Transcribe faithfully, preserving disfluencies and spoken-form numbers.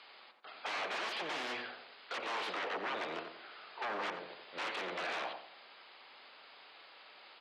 Uh, there used to be, a couple years ago, a woman who would